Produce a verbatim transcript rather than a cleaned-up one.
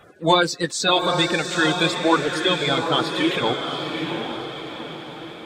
was itself a beacon of truth, this board would still be unconstitutional.